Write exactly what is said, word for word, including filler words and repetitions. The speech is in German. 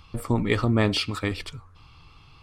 um ihre Menschenrechte.